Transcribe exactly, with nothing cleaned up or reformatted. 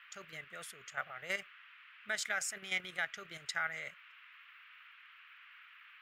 ထုတ်ပြန်ပြောဆိုထားပါတယ်။ မတ်လ ၁၂ ရက်နေ့ကထုတ်ပြန်ထားတဲ့